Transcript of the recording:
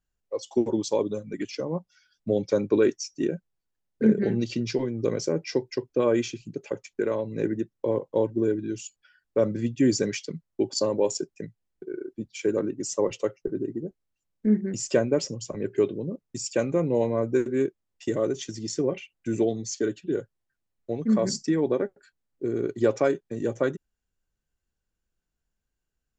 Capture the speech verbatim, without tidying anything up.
biraz kurgusal bir dönemde geçiyor ama Mount and Blade diye. Hı hı. Ee, onun ikinci oyununda mesela çok çok daha iyi şekilde taktikleri anlayabilip algılayabiliyorsun. Ben bir video izlemiştim. Bu sana bahsettiğim e, şeylerle ilgili, savaş taktikleriyle ilgili. Hı hı. İskender sanırsam yapıyordu bunu. İskender normalde bir piyade çizgisi var. Düz olması gerekir ya. Onu hı hı. kasti olarak e, yatay yatay değil,